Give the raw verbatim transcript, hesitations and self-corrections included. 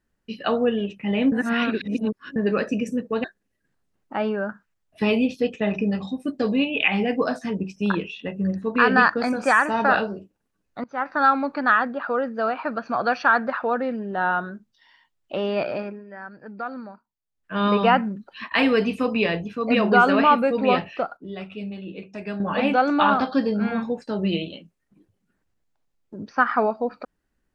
في اول الكلام ده صحي، امم. احنا دلوقتي جسمك وجع. ايوه. فهذه الفكره، لكن الخوف الطبيعي علاجه اسهل بكتير، لكن الفوبيا انا دي انتي قصص صعبه عارفه قوي. انتي عارفه انا ممكن اعدي حوار الزواحف، بس ما اقدرش اعدي حوار ال إيه ال- الضلمه. اه، بجد. ايوه دي فوبيا، دي فوبيا الضلمه والزواحف فوبيا. بتوتر. لكن ال- التجمعات الضلمه. اعتقد ان هو امم. خوف طبيعي يعني. صح، هو خوف.